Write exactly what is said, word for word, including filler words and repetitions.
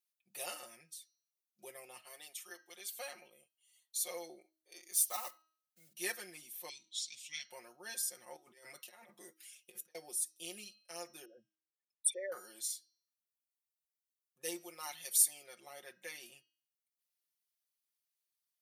guns, went on a hunting trip with his family. So stop giving these folks a slap on the wrist and hold them accountable. If there was any other terrorists, they would not have seen the light of day